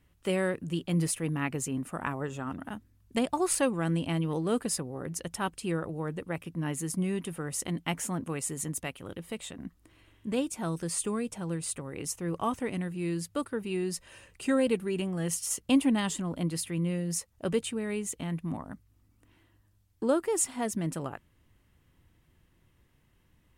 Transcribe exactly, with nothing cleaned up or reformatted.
They're the industry magazine for our genre. They also run the annual Locus Awards, a top-tier award that recognizes new, diverse, and excellent voices in speculative fiction. They tell the storyteller's stories through author interviews, book reviews, curated reading lists, international industry news, obituaries, and more. Locus has meant a lot